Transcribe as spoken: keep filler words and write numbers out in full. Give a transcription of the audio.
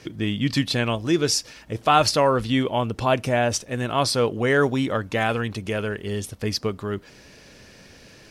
the YouTube channel. Leave us a five-star review on the podcast. And then also where we are gathering together is the Facebook group.